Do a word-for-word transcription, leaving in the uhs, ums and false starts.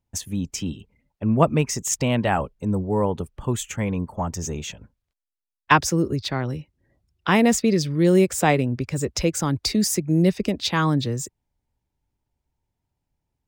S V T, and what makes it stand out in the world of post-training quantization? Absolutely, Charlie. I N S V T is really exciting because it takes on two significant challenges